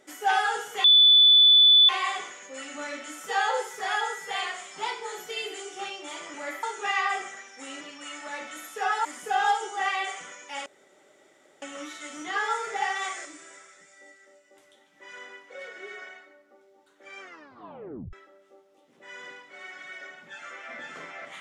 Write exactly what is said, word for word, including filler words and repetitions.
So sad, we were just so, so sad. Then one season came and we're so glad. We, we were just so, so glad. And you should know that.